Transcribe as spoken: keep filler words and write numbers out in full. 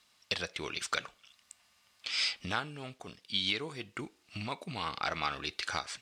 irratti waliif galu. Naannoon kun yeroo hedduu maquma armaan olitti kaafne